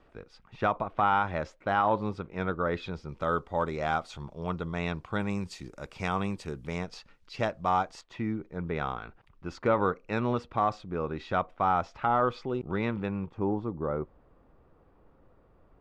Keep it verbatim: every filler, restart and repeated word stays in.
this. Shopify has thousands of integrations and third-party apps, from on-demand printing to accounting to advanced chatbots to and beyond. Discover endless possibilities. Shopify is tirelessly reinventing tools of growth.